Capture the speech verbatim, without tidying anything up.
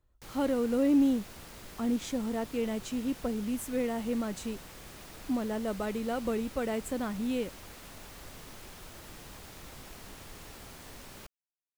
हरवलोय मी आणि शहरात येण्याची ही पहिलीच वेळ आहे माझी. मला लबाडीला बळी पडायचं नाहीये.